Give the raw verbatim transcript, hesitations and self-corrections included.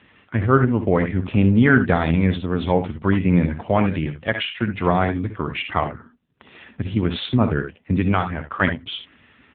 I heard of a boy who came near dying as the result of breathing in a quantity of extra dry licorice powder, but he was smothered and did not have cramps.